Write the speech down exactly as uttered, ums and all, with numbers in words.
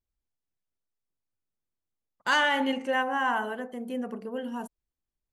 Ah, en el clavado, ahora te entiendo porque vos los haces.